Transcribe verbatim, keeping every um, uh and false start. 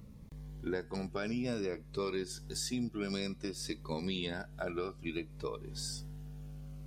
La compañía de actores simplemente se comía a los directores.